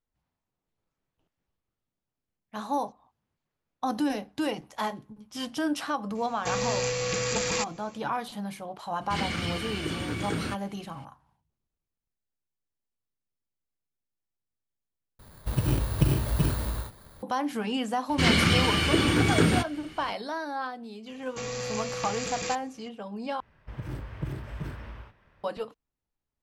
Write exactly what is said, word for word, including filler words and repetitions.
然后哦，对对，哎，这真差不多嘛。然后我跑到第二圈的时候，跑完八百米，我就已经要趴在地上了。我班主任一直在后面催我说：“你不能这样子摆烂啊，你就是什么考虑一下班级荣耀。”